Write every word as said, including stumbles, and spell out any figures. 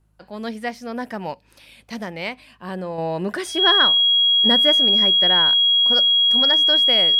この日差しの中も。ただね、あのー昔は夏休みに入ったらこ友達として